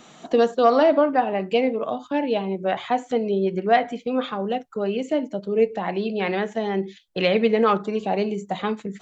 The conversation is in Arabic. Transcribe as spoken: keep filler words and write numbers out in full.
بس والله برضه على الجانب الآخر يعني بحس إن دلوقتي في محاولات كويسة لتطوير التعليم. يعني مثلا العيب اللي أنا قلت لك عليه، الازدحام في